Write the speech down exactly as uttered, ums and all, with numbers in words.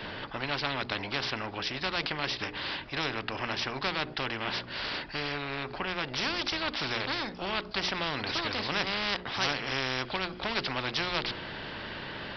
皆さん方にゲストにお越しいただきまして、いろいろとお話を伺っております。えー、これがじゅういちがつで終わってしまうんですけどもね。うん、はい、はい、えー、これ今月まだじゅうがつ。